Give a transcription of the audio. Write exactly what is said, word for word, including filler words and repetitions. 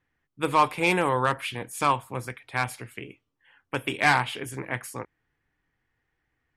The volcano eruption itself was a catastrophe, but the ash is an excellent